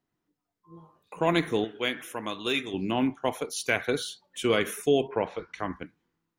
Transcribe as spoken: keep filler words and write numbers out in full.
Chronicle went from a legal non-profit status to a for-profit company.